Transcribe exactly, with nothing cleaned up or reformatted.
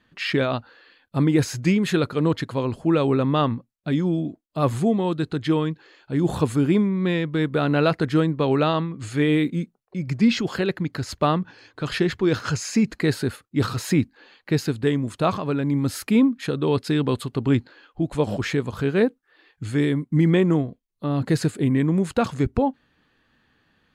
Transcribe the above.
שהמייסדים של הקרנות שכבר הלכו לעולמם, היו, אהבו מאוד את הג'וינט, היו חברים בהנהלת הג'וינט בעולם, והקדישו חלק מכספם, כך שיש פה יחסית כסף, יחסית כסף די מובטח, אבל אני מסכים שהדור הצעיר בארצות הברית, הוא כבר חושב אחרת, וממנו הכסף איננו מובטח, ופה